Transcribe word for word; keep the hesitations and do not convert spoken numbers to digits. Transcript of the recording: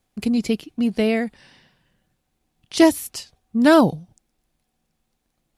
Can you take me there? Just no.